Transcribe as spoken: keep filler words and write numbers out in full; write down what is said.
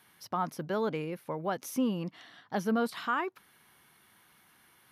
responsibility for what's seen as the most high